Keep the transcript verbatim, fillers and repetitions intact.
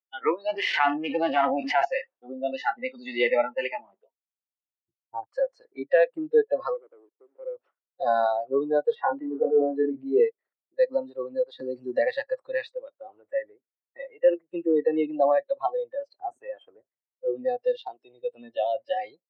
রবীন্দ্রনাথের শান্তিনিকেতন জানার ইচ্ছা আছে, রবীন্দ্রনাথের শান্তিনিকেতন যদি যেতে পারেন তাহলে কেমন হতো? আচ্ছা আচ্ছা, এটা কিন্তু একটা ভালো কথা বলছো। ধরো আহ রবীন্দ্রনাথের শান্তিনিকেতন যদি গিয়ে দেখলাম যে রবীন্দ্রনাথের সাথে কিন্তু দেখা সাক্ষাৎ করে আসতে পারতাম আমরা চাইলে। হ্যাঁ, এটার কিন্তু এটা নিয়ে কিন্তু আমার একটা ভালো ইন্টারেস্ট আছে আসলে, রবীন্দ্রনাথের শান্তিনিকেতনে যাওয়া যায়।